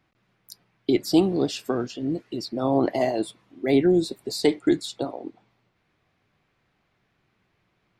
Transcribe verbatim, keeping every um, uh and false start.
Its English version is known as "Raiders of the Sacred Stone".